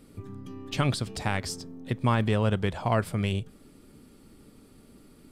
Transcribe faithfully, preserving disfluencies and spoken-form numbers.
chunks of text, it might be a little bit hard for me